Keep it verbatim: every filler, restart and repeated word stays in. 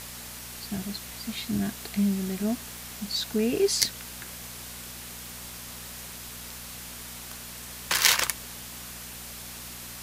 So I'll just position that in the middle and squeeze.